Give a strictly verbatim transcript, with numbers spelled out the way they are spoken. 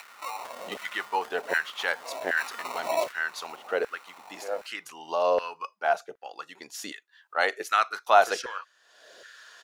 You could give both their parents, Chet's parents and Wemby's parents, so much credit. Like you, these yeah. kids love basketball. Like you can see it, right? It's not the classic. Sure.